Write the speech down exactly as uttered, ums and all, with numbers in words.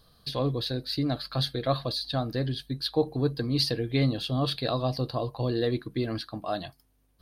Olgu selleks hinnaks kasvõi rahva sotsiaalne tervis, võiks kokku võtta minister Jevgeni Ossinovski algatatud alkoholi leviku piiramise kampaania.